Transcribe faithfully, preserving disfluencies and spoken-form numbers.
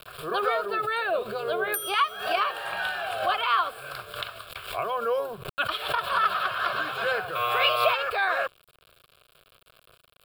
LaRue, LaRue. LaRue, yep, yep. What else? I don't know. Free shaker. Free shaker.